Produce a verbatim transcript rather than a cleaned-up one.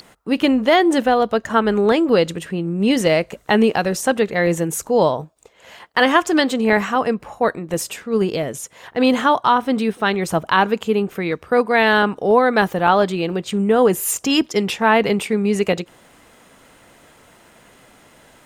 We can then develop a common language between music and the other subject areas in school. And I have to mention here how important this truly is. I mean, how often do you find yourself advocating for your program or methodology in which you know is steeped in tried and true music education?